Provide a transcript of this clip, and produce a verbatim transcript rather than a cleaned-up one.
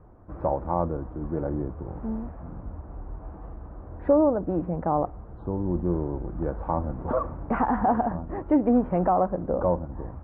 找他的就越来越多。嗯。收入呢比以前高了？收入就也差很多。就是比以前高了很多。高很多。